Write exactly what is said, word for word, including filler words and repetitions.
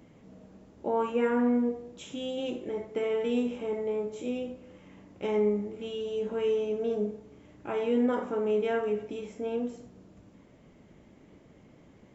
Owyang Chi Natalie Hennedige and Lee Huei Min are you not familiar with these names